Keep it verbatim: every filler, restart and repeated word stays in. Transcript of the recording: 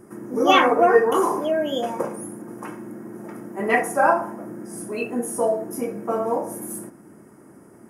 We yeah, we're curious. And next up, sweet and salty bubbles.